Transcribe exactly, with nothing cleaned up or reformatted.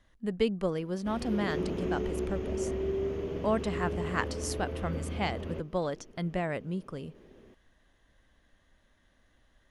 The big bully was not a man to give up his purpose, or to have the hat swept from his head with a bullet and bear it meekly.